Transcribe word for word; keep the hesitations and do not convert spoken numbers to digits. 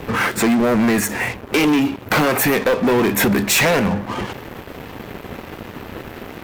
so you won't miss any content uploaded to the channel.